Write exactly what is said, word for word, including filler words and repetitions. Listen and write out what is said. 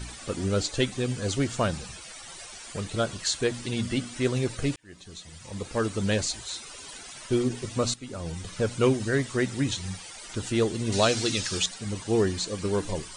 but we must take them as we find them. One cannot expect any deep feeling of patriotism on the part of the masses, who, it must be owned, have no very great reason to feel any lively interest in the glories of the Republic.